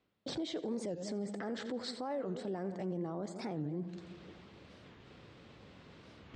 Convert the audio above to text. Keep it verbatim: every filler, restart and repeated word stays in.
Die technische Umsetzung ist anspruchsvoll und verlangt ein genaues Timing.